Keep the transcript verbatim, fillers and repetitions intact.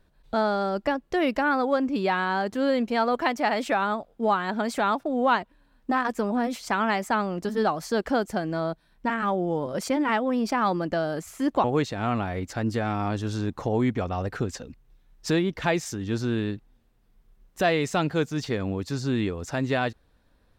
呃，刚对于刚刚的问题啊，就是你平常都看起来很喜欢玩，很喜欢户外，那怎么会想要来上就是老师的课程呢？那我先来问一下我们的思广，我会想要来参加就是口语表达的课程，所以一开始就是在上课之前，我就是有参加